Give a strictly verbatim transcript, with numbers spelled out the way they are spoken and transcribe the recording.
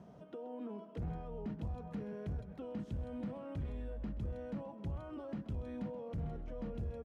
Unos tragos pa' que esto se me olvide, pero cuando estoy borracho le